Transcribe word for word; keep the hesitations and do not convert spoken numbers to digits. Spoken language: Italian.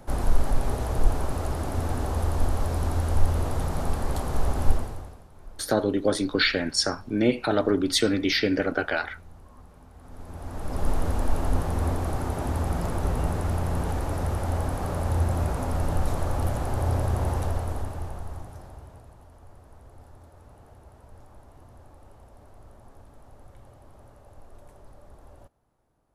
Stato di quasi incoscienza, né alla proibizione di scendere a Dakar.